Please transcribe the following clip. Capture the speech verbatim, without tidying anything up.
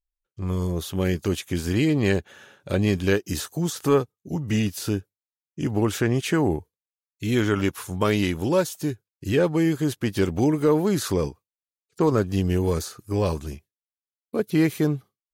Но, с моей точки зрения, они для искусства убийцы, и больше ничего. Ежели б в моей власти, я бы их из Петербурга выслал. Кто над ними у вас главный? Потехин.